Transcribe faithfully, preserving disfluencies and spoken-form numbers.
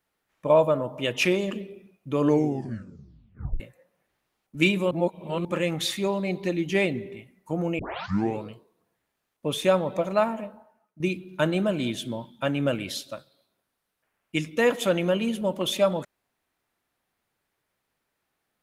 provano piaceri, dolori, vivono comprensioni intelligenti, comunicazioni. Possiamo parlare di animalismo animalista. Il terzo animalismo possiamo